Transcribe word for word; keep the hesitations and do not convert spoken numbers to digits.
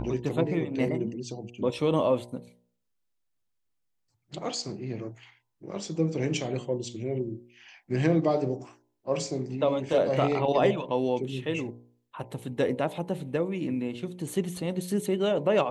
كنت فاكر كمدير كمدير النهائي انجليزي هو بطولة. برشلونة وارسنال. ارسنال ايه يا راجل؟ الارسنال ده ما تراهنش عليه خالص من هنا ل- من هنا لبعد بكره. ارسنال طب دي انت فرقه طب هي هو كده ايوه، هو تشيل مش برشلونه. حلو حتى في الدوري. انت عارف حتى في الدوري ان شفت السيتي السنه دي، السيتي السنة دي ضيع